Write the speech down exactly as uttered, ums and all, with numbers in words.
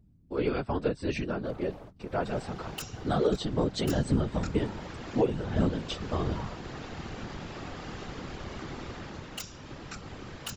我也会放在资讯栏那边给大家参考。拿了钱包进来这么方便，为何还要冷钱包呢？